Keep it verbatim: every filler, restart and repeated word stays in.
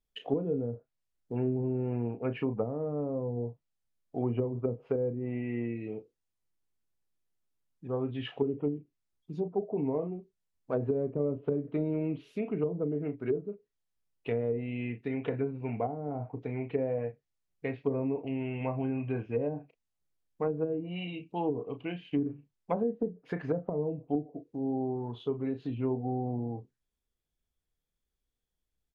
escolha, né? Um Until Dawn, os jogos da série. Jogos de escolha que eu fiz um pouco o nome, mas é aquela série que tem uns cinco jogos da mesma empresa, que é, e tem um que é dentro de um barco, tem um que é, que é explorando um- uma ruína no deserto. Mas aí, pô, eu prefiro. Mas aí, se você quiser falar um pouco o- sobre esse jogo.